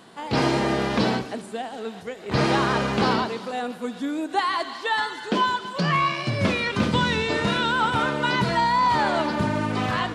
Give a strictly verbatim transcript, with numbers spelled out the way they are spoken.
And celebrate. Got a party planned for you that just won't wait for you, my love.